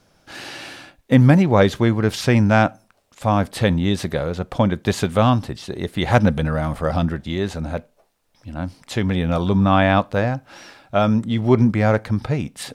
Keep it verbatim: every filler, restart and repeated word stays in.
In many ways, we would have seen that five, ten years ago as a point of disadvantage. That if you hadn't have been around for a hundred years and had, you know, two million alumni out there, um, you wouldn't be able to compete.